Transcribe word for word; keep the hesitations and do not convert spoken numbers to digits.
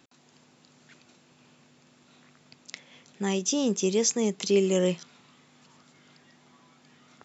найди интересные триллеры